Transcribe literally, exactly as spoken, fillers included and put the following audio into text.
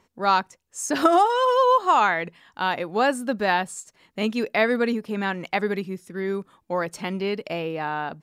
rocked so hard. Uh, it was the best. Thank you, everybody who came out and everybody who threw or attended a uh,